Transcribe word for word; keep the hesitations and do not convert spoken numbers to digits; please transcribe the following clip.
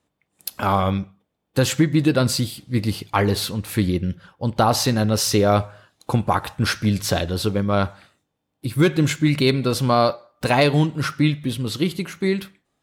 Ähm, das Spiel bietet an sich wirklich alles und für jeden. Und das in einer sehr kompakten Spielzeit. Also wenn man, ich würde dem Spiel geben, dass man drei Runden spielt, bis man es richtig spielt.